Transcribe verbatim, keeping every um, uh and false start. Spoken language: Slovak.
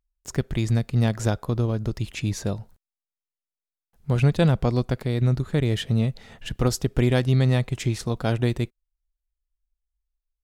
príznaky nejak zakodovať do tých čísel. Možno ťa napadlo také jednoduché riešenie, že proste priradíme nejaké číslo každej tej